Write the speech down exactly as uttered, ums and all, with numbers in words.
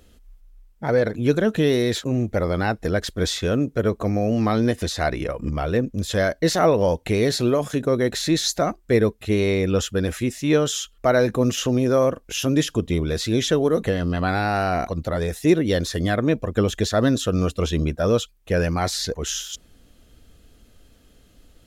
A ver, yo creo que es un, perdonad la expresión, pero como un mal necesario, ¿vale? O sea, es algo que es lógico que exista, pero que los beneficios para el consumidor son discutibles. Y hoy seguro que me van a contradecir y a enseñarme, porque los que saben son nuestros invitados, que además, pues...